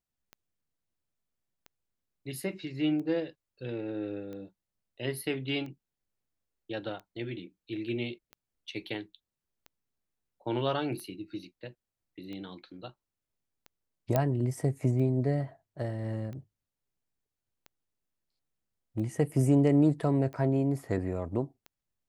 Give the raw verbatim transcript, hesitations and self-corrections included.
Lise fiziğinde eee, en sevdiğin ya da ne bileyim ilgini çeken konular hangisiydi fizikte? Fiziğin altında. Yani lise fiziğinde eee, lise fiziğinde Newton mekaniğini seviyordum.